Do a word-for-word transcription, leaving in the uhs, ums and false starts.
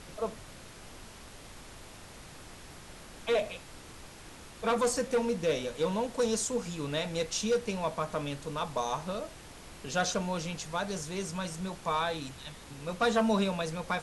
É, para você ter uma ideia, eu não conheço o Rio, né? Minha tia tem um apartamento na Barra, já chamou a gente várias vezes, mas meu pai, né? Meu pai já morreu, mas meu pai